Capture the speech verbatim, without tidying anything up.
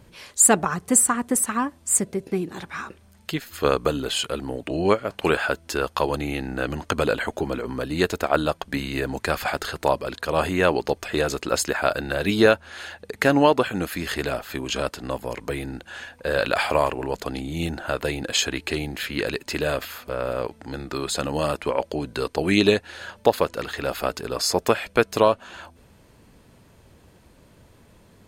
سبعة تسعة تسعة ستة اثنين أربعة. كيف بلش الموضوع؟ طرحت قوانين من قبل الحكومة العمالية تتعلق بمكافحة خطاب الكراهية وضبط حيازة الأسلحة النارية. كان واضح أنه في خلاف في وجهات النظر بين الأحرار والوطنيين، هذين الشريكين في الائتلاف منذ سنوات وعقود طويلة. طفت الخلافات إلى السطح. بترا